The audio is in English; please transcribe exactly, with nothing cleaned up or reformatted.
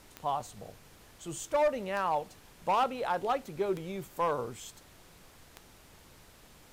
possible. So starting out, Bobby, I'd like to go to you first.